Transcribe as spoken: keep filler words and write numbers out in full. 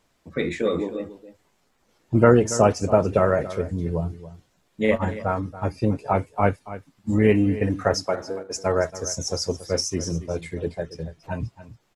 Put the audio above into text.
I'm pretty sure it will be. I'm very excited about the director of the new one. Yeah, I've, um, I think I've, I've, I've really been impressed by this director since I saw the first season of True Detective, and, and